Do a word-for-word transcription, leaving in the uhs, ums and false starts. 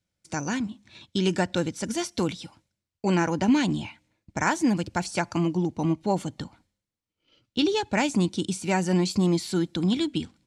столами или готовиться к застолью. У народа мания – праздновать по всякому глупому поводу. Илья праздники и связанную с ними суету не любил